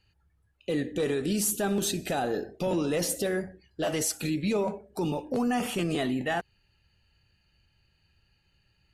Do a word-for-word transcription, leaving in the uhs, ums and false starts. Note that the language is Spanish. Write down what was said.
El periodista musical Paul Lester la describió como una genialidad.